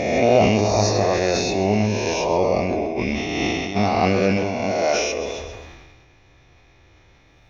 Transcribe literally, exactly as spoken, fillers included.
Anwendung Anwendung